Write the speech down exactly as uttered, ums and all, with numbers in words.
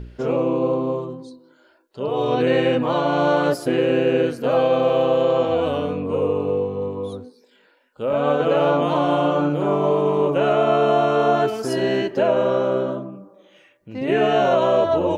Tolemas dangos, cada mano versitam, diabo